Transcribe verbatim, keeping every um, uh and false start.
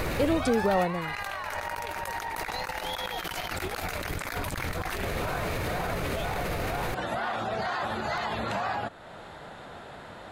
It'll do well enough.